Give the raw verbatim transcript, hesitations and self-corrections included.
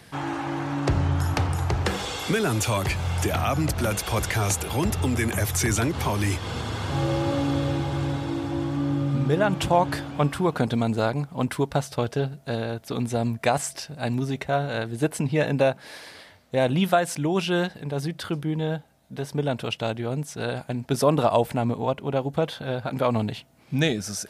Millern Talk, der Abendblatt-Podcast rund um den F C Sankt Pauli. Millern Talk on Tour, könnte man sagen. On Tour passt heute äh, zu unserem Gast, ein Musiker. Äh, wir sitzen hier in der ja, Levi's Loge in der Südtribüne des Millerntor-Stadions. Äh, ein besonderer Aufnahmeort, oder Rupert? Äh, hatten wir auch noch nicht. Nee, es ist